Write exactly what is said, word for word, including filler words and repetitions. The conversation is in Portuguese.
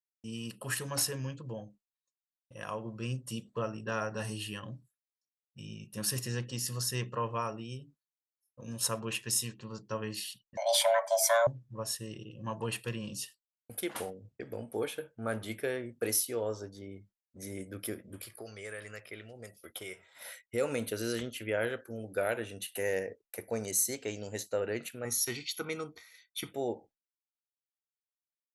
e costuma ser muito bom. É algo bem típico ali da, da região. E tenho certeza que se você provar ali um sabor específico que você talvez me chame a atenção, vai ser uma boa experiência. Que bom, que bom. Poxa, uma dica preciosa de, de, do que, do que comer ali naquele momento, porque realmente, às vezes a gente viaja para um lugar, a gente quer, quer conhecer, quer ir num restaurante, mas se a gente também não, tipo,